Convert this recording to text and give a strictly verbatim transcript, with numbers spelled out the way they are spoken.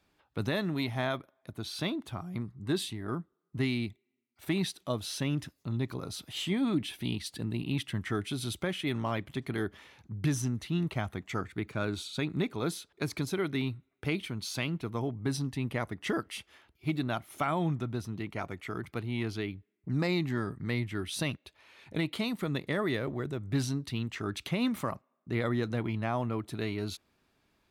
But then we have, at the same time, this year, the Feast of Saint Nicholas, a huge feast in the Eastern churches, especially in my particular Byzantine Catholic Church, because Saint Nicholas is considered the patron saint of the whole Byzantine Catholic Church. He did not found the Byzantine Catholic Church, but he is a major, major saint. And he came from the area where the Byzantine Church came from, the area that we now know today as